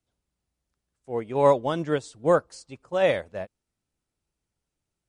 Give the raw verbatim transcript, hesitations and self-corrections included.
For your wondrous works declare that